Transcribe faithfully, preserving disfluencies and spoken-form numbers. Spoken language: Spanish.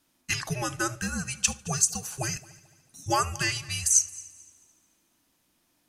El comandante de dicho puesto fue Juan Davis.